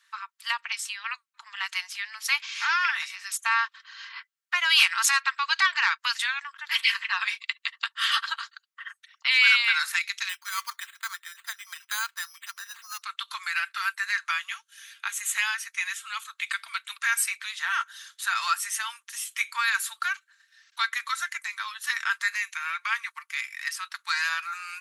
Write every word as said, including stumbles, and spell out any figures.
baja la presión o como la tensión, no sé, pero pues eso está, pero bien, o sea, tampoco tan grave, pues yo no creo que sea grave. Bueno, eh, pero o sea, hay que tener cuidado porque es que también tienes que alimentarte. Muchas veces uno de pronto comer antes del baño, así sea, si tienes una frutica, comerte un pedacito y ya. O sea, o así sea un tistico de azúcar, cualquier cosa que tenga dulce antes de entrar al baño, porque eso te puede dar